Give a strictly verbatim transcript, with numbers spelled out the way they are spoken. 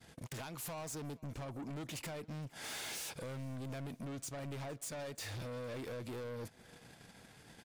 Drangphase mit ein paar guten Möglichkeiten. Ähm, gehen dann mit null zwei in die Halbzeit. Äh, äh,